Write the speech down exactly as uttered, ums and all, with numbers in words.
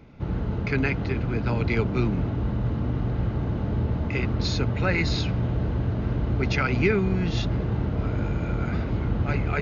connected with Audioboom. It's a place which I use. Uh, I, I